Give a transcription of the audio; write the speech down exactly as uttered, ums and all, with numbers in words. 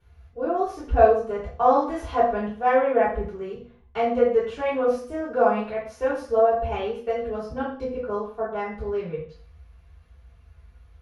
We will suppose that all this happened very rapidly, and that the train was still going at so slow a pace that it was not difficult for them to leave it.